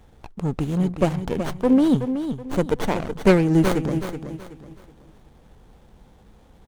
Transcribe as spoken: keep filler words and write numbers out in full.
will be an advantage for me, said the child very lucidly.